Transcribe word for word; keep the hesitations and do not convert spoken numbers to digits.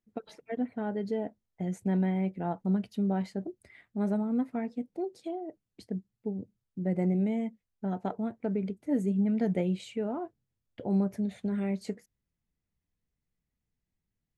Başlarda sadece esnemek, rahatlamak için başladım. Ama zamanla fark ettim ki işte bu bedenimi rahatlatmakla birlikte zihnim de değişiyor. O matın üstüne her çık